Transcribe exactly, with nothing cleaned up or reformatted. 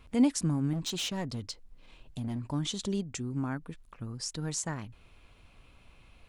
The next moment she shuddered and unconsciously drew Margaret close to her side.